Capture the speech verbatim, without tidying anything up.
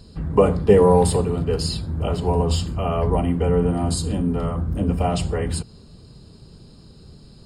but they were also doing this as well as uh, running better than us in the, in the fast breaks.